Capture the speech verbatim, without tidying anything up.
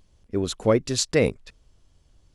It was quite distinct.